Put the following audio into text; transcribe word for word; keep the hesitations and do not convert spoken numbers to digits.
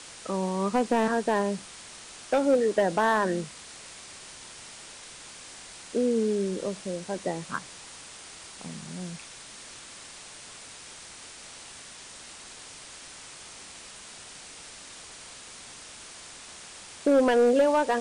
อ๋อเข้าใจเข้าใจก็คืออยู่แต่บ้านอืมโอเคเข้าใจค่ะอ๋อคือมันเรียกว่ากลาง